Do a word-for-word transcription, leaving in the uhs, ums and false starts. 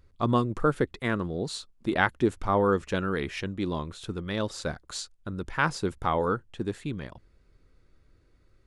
Among perfect animals, the active power of generation belongs to the male sex, and the passive power to the female.